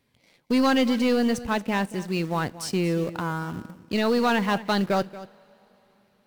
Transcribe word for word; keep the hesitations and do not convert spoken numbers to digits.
we wanted to do in this podcast is we want to, um, you know, we want to have fun, grow